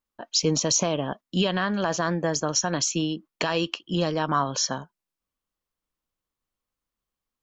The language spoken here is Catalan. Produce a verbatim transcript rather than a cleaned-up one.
sense cera, i anant les andes d'Alsanasí caic i allà m'alce.